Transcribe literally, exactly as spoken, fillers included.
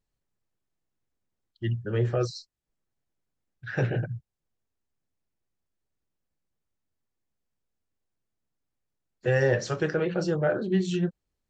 Ele também faz. É, só que ele também fazia vários vídeos de